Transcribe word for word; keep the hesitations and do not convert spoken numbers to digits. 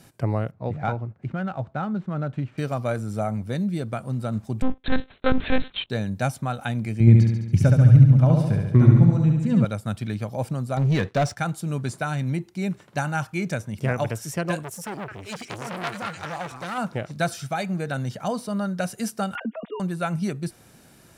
da mal auftauchen. Ja, ich meine, auch da müssen wir natürlich fairerweise sagen, wenn wir bei unseren Produkttests dann feststellen, dass mal ein Gerät, ich sag mal, hinten rausfällt, dann kommunizieren wir das natürlich auch offen und sagen, hier, das kannst du nur bis dahin mitgehen, danach geht das nicht. Ja, aber auch, das ist ja noch, das ist ja üblich. Ich, ich, ich sagen, aber auch da, ja. das schweigen wir dann nicht aus, sondern das ist dann einfach so und wir sagen, hier, bis